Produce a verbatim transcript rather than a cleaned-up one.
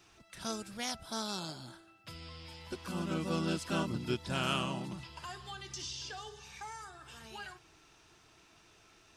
Code Rebel. The carnival is coming to town. I wanted to show her what a...